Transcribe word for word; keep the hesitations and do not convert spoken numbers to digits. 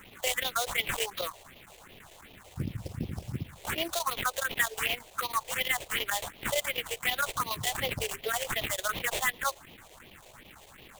Pedro dos en cinco. Cinco Vosotros también, como piedras vivas, sed edificados como casa espiritual y sacerdocio santo.